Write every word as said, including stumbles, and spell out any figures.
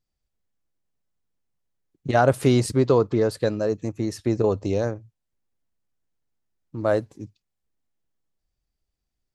यार फीस भी तो होती है उसके अंदर, इतनी फीस भी तो होती है भाई।